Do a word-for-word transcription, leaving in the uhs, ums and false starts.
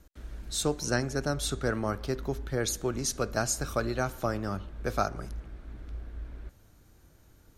صبح زنگ زدم سوپرمارکت گفت پرسپولیس با دست خالی رفت فاینال. بفرمایید.